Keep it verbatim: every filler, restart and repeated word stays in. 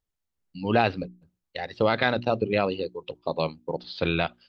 ملازمه. يعني سواء كانت هذه الرياضه هي كره القدم، كره السله،